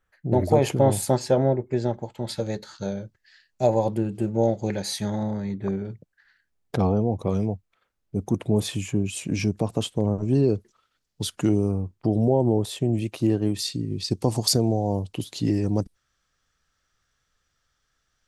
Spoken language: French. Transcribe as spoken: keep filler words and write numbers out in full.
Donc, ouais, je pense Exactement. sincèrement le plus important, ça va être euh, avoir de, de bonnes relations et de... Carrément, carrément. Écoute, moi aussi, je, je je partage ton avis. euh, Parce que euh, pour moi, moi aussi, une vie qui est réussie, c'est pas forcément euh, tout ce qui est